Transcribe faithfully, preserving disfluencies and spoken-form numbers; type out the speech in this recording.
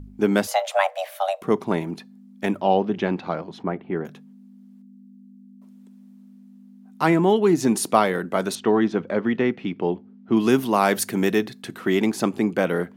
the message might be fully proclaimed, and all the Gentiles might hear it. I am always inspired by the stories of everyday people who live lives committed to creating something better